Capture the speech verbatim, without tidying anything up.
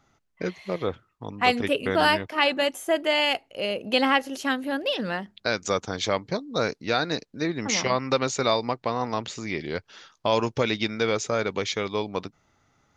E doğru. Onda Hani pek bir teknik önemi olarak yok. kaybetse de e, gene her türlü şampiyon değil mi? Evet zaten şampiyon da yani ne bileyim şu Tamam. anda mesela almak bana anlamsız geliyor. Avrupa Ligi'nde vesaire başarılı olmadık.